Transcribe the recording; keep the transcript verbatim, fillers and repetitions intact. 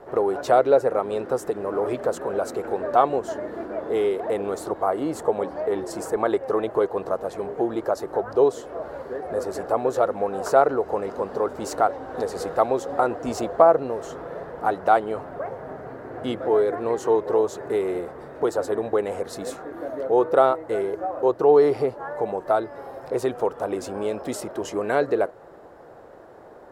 aprovechar las herramientas tecnológicas con las que contamos eh, en nuestro país, como el, el sistema electrónico de contratación pública SECOP dos. Necesitamos armonizarlo con el control fiscal, necesitamos anticiparnos al daño y poder nosotros eh, pues hacer un buen ejercicio. Otra, eh, otro eje como tal es el fortalecimiento institucional de la